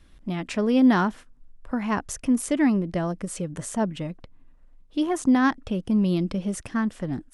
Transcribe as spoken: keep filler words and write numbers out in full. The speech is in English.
Naturally enough, perhaps considering the delicacy of the subject, he has not taken me into his confidence.